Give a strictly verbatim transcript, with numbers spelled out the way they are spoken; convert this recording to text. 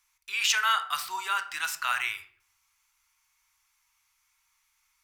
ईषणा असूया तिरस्कारे।